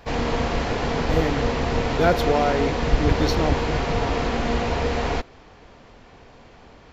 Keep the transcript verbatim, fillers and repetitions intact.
And that's why with this number,